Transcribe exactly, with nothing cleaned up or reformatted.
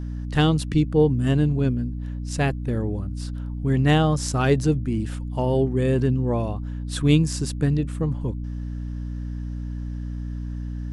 Townspeople, men and women, sat there once, where now sides of beef, all red and raw, swing suspended from hook.